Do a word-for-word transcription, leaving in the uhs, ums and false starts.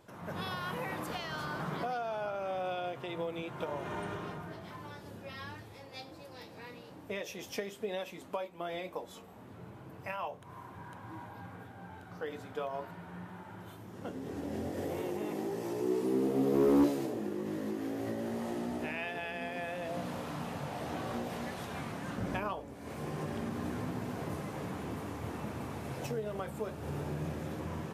Ah, her tail. Ah, que bonito. Put him on the ground and then she went running. Yeah, she's chased me, now she's biting my ankles. Ow. Crazy dog. Ow. Chewing on my foot.